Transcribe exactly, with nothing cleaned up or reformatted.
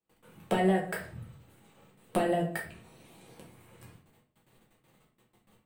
पलक, पलक।